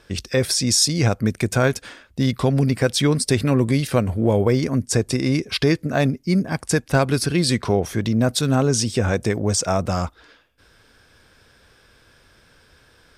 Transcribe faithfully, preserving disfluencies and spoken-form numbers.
Die F C C hat mitgeteilt, die Kommunikationstechnologie von Huawei und Z T E stellten ein inakzeptables Risiko für die nationale Sicherheit der U S A dar.